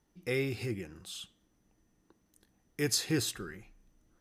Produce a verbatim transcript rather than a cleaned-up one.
A. Higgins. Its history.